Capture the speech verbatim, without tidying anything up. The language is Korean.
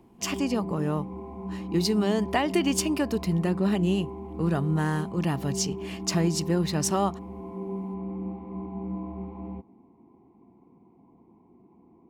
차리려고요. 요즘은 딸들이 챙겨도 된다고 하니 우리 엄마, 우리 아버지 저희 집에 오셔서